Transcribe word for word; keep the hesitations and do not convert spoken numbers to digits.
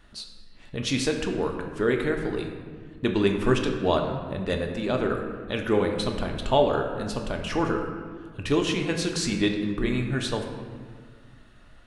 And she set to work very carefully, nibbling first at one and then at the other, and growing sometimes taller and sometimes shorter, until she had succeeded in bringing herself